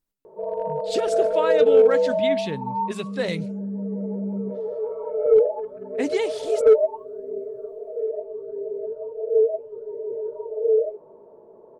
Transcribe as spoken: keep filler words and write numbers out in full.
justifiable retribution is a thing. And yeah, he's...